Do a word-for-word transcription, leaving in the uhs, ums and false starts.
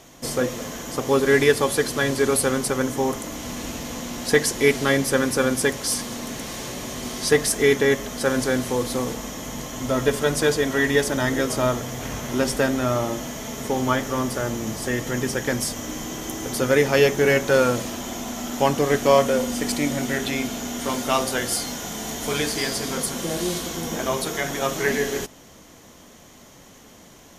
like suppose radius of six nine zero seven seven four, six eight nine seven seven six, six eight eight seven seven four. So the differences in radius and angles are less than uh, four microns and say twenty seconds. It's a very high accurate uh, contour record uh, sixteen hundred G from Carl Zeiss, fully C N C version, and also can be upgraded with